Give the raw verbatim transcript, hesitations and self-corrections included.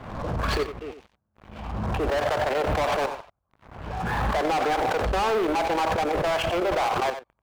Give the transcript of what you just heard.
se tivesse essa resposta na minha percepção, e matematicamente eu acho que ainda dá, mas